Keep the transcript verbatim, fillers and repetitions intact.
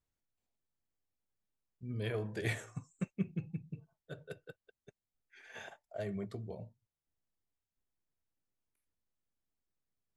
Meu Deus. Aí, muito bom.